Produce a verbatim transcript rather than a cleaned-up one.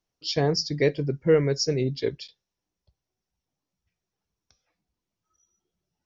chance to get to the pyramids in Egypt.